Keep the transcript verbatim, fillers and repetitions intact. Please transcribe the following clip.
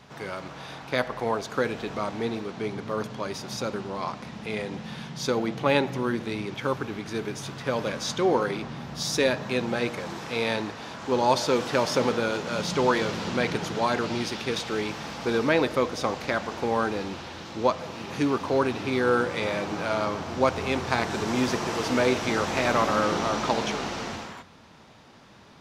Um, Capricorn is credited by many with being the birthplace of Southern rock, and so we plan through the interpretive exhibits to tell that story set in Macon, and we'll also tell some of the uh, story of Macon's wider music history, but it'll mainly focus on Capricorn and what who recorded here and uh, what the impact of the music that was made here had on our, our culture.